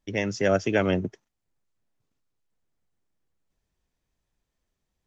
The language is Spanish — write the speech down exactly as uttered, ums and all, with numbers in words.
inteligencia, básicamente.